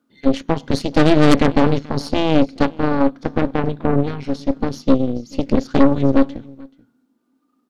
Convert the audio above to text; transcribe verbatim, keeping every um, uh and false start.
Et je pense que si tu arrives avec un permis français et que t'as pas, que t'as pas le permis colombien, je sais pas si, si te laisserait louer une voiture.